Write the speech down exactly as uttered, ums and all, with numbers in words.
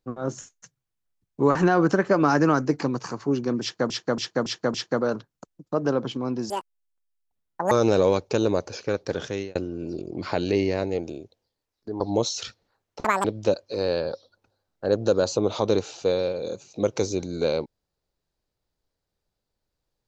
بس. واحنا بتركب قاعدين على الدكه، ما تخافوش، جنب شكاب شكاب شكاب شكاب شكاباله. اتفضل يا باشمهندس. أنا لو هتكلم على التشكيلة التاريخية المحلية يعني ال- مصر، هنبدأ آه، هنبدأ بعصام الحضري في في مركز ال-